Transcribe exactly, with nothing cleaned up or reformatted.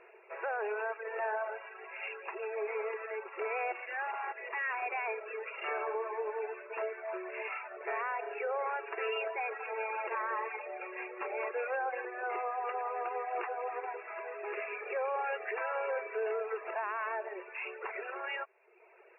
full of love. In the dead of night, and you show me that your presence and I never alone. You're a good, good Father to you.